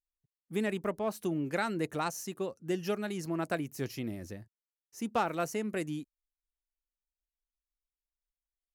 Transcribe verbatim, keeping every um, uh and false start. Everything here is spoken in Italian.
Viene riproposto un grande classico del giornalismo natalizio cinese. Si parla sempre di